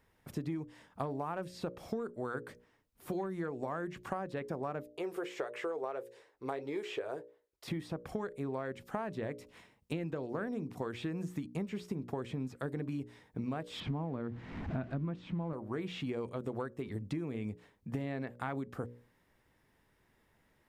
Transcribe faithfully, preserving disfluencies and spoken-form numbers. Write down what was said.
to do a lot of support work for your large project, a lot of infrastructure, a lot of minutia to support a large project. And the learning portions, the interesting portions, are going to be much smaller, uh, a much smaller ratio of the work that you're doing than I would prefer.